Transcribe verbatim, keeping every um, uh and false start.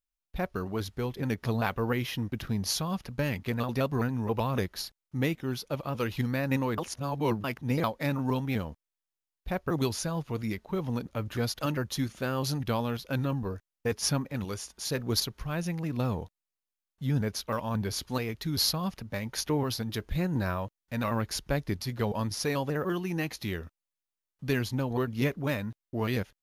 Pepper was built in a collaboration between SoftBank and Aldebaran Robotics, makers of other humanoid robots like Neo and Romeo. Pepper will sell for the equivalent of just under two thousand dollars, a number that some analysts said was surprisingly low. Units are on display at two SoftBank stores in Japan now, and are expected to go on sale there early next year. There's no word yet when, or if,